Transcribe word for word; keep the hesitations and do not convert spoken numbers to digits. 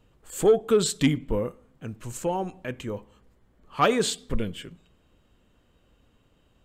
focus deeper, and perform at your highest potential.